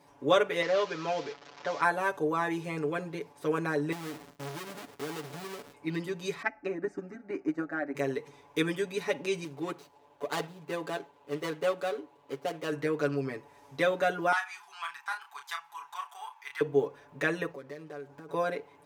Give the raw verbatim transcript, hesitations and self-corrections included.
worɓe e rewɓe mawɓe taw ala ko wawi hen wonde so wona leñol wona diina ina jogui haqqe resodirde e jogade galle eɓe jogui haqqeji gooti ko adi dewgal e nder dewgal e caggal dewgal mumen dewgal wawi ummade tan ko jaggol gorko e debbo galle ko dendal tagore